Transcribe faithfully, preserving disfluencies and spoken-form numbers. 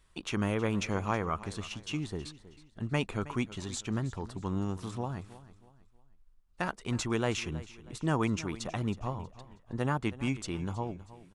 Nature may arrange her hierarchies as she chooses, and make her creatures instrumental to one another's life. That interrelation is no injury to any part, and an added beauty in the whole.